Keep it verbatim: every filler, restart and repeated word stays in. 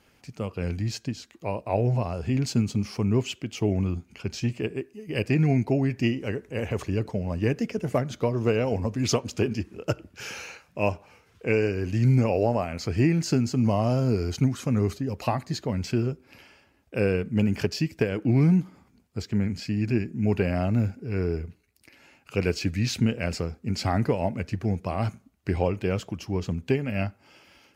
og realistisk og afvejet, hele tiden sådan fornuftsbetonet kritik. Er, er det nu en god idé at, at have flere koner? Ja, det kan det faktisk godt være under visse omstændigheder. Og øh, lignende overvejelser. Hele tiden sådan meget snusfornuftig og praktisk orienteret. Øh, men en kritik, der er uden, hvad skal man sige, det moderne øh, relativisme, altså en tanke om, at de må bare beholde deres kultur, som den er,